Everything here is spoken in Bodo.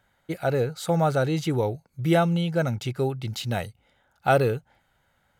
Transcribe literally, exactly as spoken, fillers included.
आरो समाजारि जिउआव ब्यामनि गोनांथिखौ दिन्थिनाय आरो